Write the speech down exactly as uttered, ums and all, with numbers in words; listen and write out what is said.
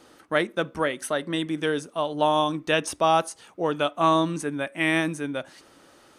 right? The breaks, like maybe there's a long dead spots, or the ums and the ands and the